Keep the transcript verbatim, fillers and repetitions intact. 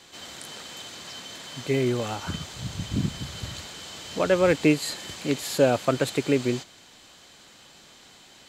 There you are. Whatever it is, it's uh, fantastically built.